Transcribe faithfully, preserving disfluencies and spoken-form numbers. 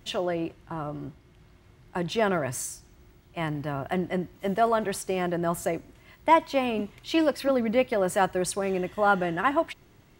actually um, a generous, and, uh, and, and, and they'll understand and they'll say, that Jane, she looks really ridiculous out there swinging a club, and I hope she